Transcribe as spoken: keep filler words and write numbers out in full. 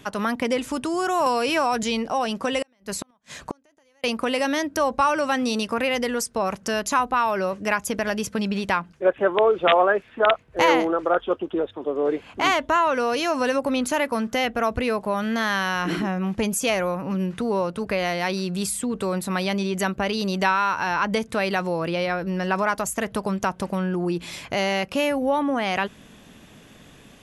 ma anche del futuro. Io oggi ho in collegamento, sono contenta di avere in collegamento Paolo Vannini, Corriere dello Sport. Ciao Paolo, grazie per la disponibilità. Grazie a voi, ciao Alessia e eh. un abbraccio a tutti gli ascoltatori. Eh Paolo, io volevo cominciare con te proprio con uh, un pensiero, un tuo, tu che hai vissuto insomma gli anni di Zamparini da uh, addetto ai lavori, hai uh, lavorato a stretto contatto con lui. Uh, che uomo era?